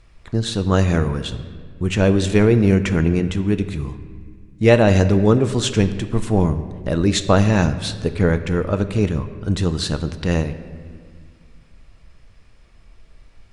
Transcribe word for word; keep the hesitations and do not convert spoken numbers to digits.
of my heroism, which I was very near turning into ridicule. Yet I had the wonderful strength to perform, at least by halves, the character of a Cato until the seventh day.